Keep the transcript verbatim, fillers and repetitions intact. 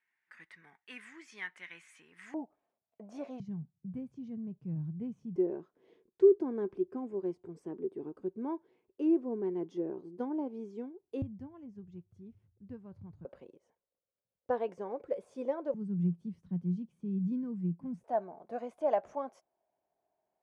recrutement. Et vous y intéressez, vous, dirigeants, decision makers, décideurs, tout en impliquant vos responsables du recrutement et vos managers dans la vision et dans les objectifs de votre entreprise. Par exemple, si l'un de vos objectifs stratégiques, c'est d'innover constamment, de rester à la pointe